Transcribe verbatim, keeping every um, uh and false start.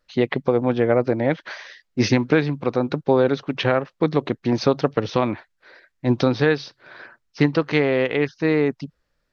que podemos llegar a tener y siempre es importante poder escuchar pues lo que piensa otra persona. Entonces, siento que este tipo